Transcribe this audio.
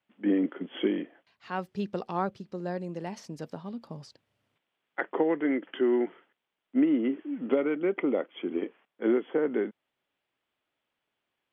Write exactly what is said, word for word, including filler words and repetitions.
being could see. Have people, are people learning the lessons of the Holocaust? According to me, very little actually. As I said,